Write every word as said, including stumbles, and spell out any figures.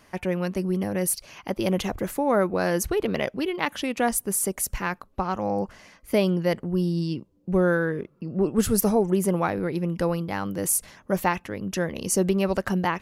Factoring, one thing we noticed at the end of chapter four was, wait a minute, we didn't actually address the six-pack bottle thing that we were, which was the whole reason why we were even going down this refactoring journey. So being able to come back